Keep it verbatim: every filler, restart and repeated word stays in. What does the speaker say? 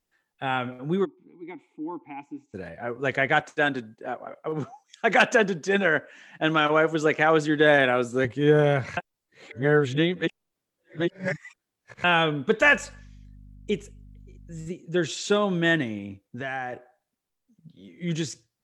Um, we were we got four passes today. I like I got done to uh, I, I got done to dinner, and my wife was like, "How was your day?" And I was like, "Yeah." um, but that's it's the, there's so many that you just